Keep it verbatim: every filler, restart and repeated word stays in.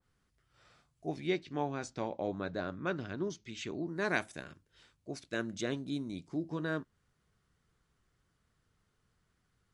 گفت یک ماه است تا آمدم، من هنوز پیش او نرفتم. گفتم جنگی نیکو کنم.